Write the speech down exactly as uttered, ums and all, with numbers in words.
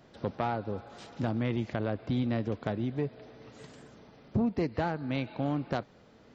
Episcopado da América Latina e do Caribe, pude dar-me conta